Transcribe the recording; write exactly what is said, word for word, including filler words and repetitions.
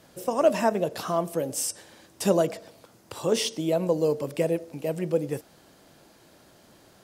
The thought of having a conference to like push the envelope of get it, everybody to